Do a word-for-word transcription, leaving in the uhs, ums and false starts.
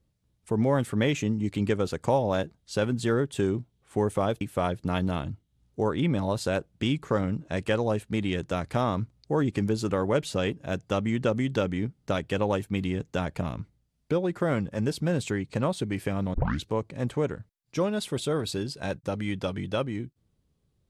For more information, you can give us a call at seven zero two, four five five nine nine or email us at b crone at get a life media dot com, or you can visit our website at w w w dot get a life media dot com. Billy Crone and this ministry can also be found on Facebook and Twitter. Join us for services at w w w